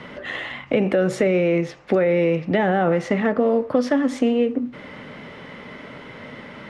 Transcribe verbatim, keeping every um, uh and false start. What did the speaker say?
Entonces, pues nada, a veces hago cosas así